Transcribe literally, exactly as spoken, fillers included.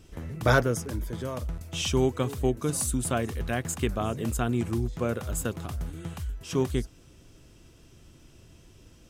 Show का focus suicide attacks के बाद इंसानी रूह पर असर था। शो के